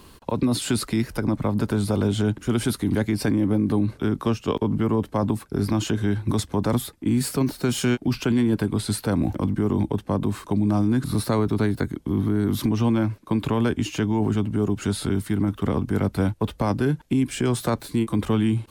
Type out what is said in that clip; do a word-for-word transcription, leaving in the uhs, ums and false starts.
Od nas wszystkich tak naprawdę też zależy przede wszystkim, w jakiej cenie będą koszty odbioru odpadów z naszych gospodarstw i stąd też uszczelnienie tego systemu odbioru odpadów komunalnych. Zostały tutaj tak wzmożone kontrole i szczegółowość odbioru przez firmę, która odbiera te odpady i przy ostatniej kontroli